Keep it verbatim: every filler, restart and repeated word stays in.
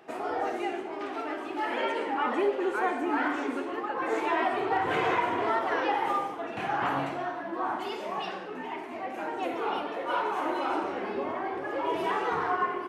Один плюс один.